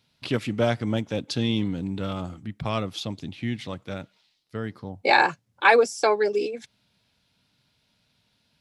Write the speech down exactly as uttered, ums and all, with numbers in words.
you off your back and make that team and uh, be part of something huge like that. Very cool. Yeah, I was so relieved.